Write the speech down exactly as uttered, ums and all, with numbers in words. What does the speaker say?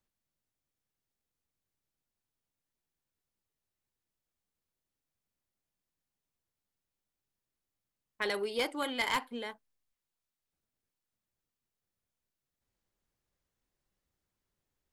حلويات ولا أكلة؟